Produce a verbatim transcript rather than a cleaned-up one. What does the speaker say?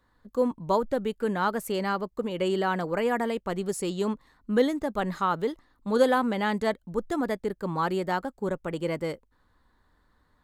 க்கும் பௌத்த பிக்கு நாகசேனவுக்கும் இடையிலான உரையாடலைப் பதிவு செய்யும் மிலிந்த பன்ஹாவில் முதலாம் மெனாண்டர் புத்த மதத்திற்கு மாறியதாகக் கூறப்படுகிறது.